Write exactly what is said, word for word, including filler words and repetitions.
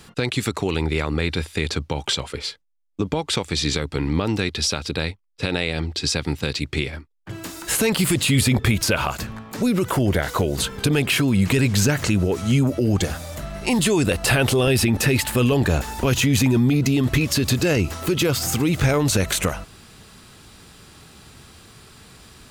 Thank you for calling the Almeida Theatre box office. The box office is open Monday to Saturday, ten a m to seven thirty p m Thank you for choosing Pizza Hut. We record our calls to make sure you get exactly what you order. Enjoy the tantalising taste for longer by choosing a medium pizza today for just three pounds extra.